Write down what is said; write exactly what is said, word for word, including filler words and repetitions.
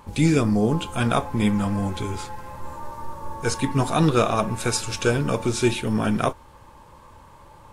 dieser Mond ein abnehmender Mond ist. Es gibt noch andere Arten festzustellen, ob es sich um einen ab